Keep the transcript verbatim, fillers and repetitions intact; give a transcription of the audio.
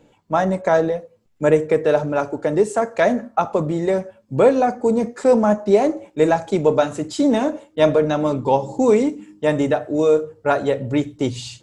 manakala mereka telah melakukan desakan apabila berlakunya kematian lelaki berbangsa Cina yang bernama Goh Hui yang didakwa rakyat British.